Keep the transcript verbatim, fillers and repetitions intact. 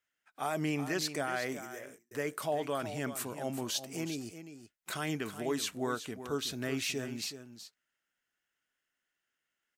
I mean, this guy, they called on him for almost any kind of voice work, impersonations.